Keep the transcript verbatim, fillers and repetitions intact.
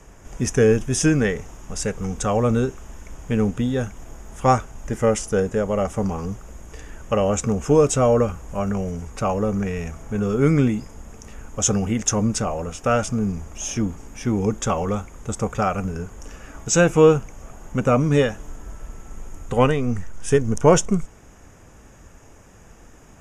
i stedet ved siden af og sat nogle tavler ned med nogle bier fra det første sted, der hvor der er for mange. Og der er også nogle fodertavler og nogle tavler med, med noget yngel i, og så nogle helt tomme tavler. Så der er sådan en syv otte tavler, der står klar dernede. Og så har jeg fået madammen her, dronningen, sendt med posten.